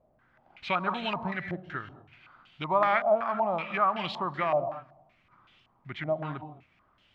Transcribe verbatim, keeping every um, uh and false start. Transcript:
So I never want to paint a picture that, well, I, I, I want to, yeah, I want to serve God, but you're not willing to